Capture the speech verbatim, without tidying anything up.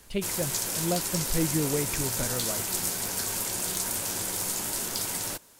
Take them and let them pave your way to a better life.